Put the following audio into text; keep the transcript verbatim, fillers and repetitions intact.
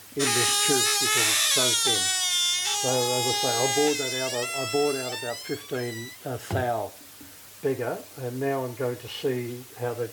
in this tube because it's so thin. So as I say, I bored that out. I, I bored out about fifteen uh, thou bigger, and now I'm going to see how the